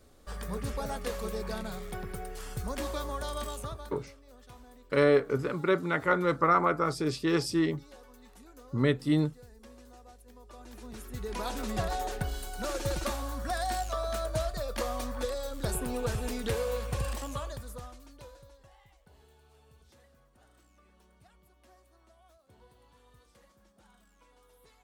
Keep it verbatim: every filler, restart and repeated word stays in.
Ε, δεν πρέπει να κάνουμε πράγματα σε σχέση με την